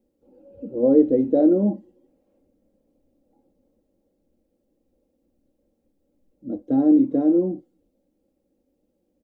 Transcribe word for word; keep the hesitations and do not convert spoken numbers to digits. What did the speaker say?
רוי, אתה איתנו? מתן איתנו?